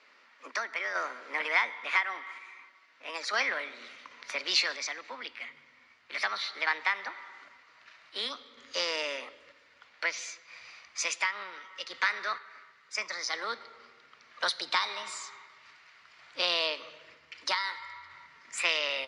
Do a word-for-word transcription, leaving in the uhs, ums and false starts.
en todo el periodo neoliberal, dejaron en el suelo el servicio de salud pública. Lo estamos levantando y eh, pues se están equipando centros de salud, hospitales, eh, ya se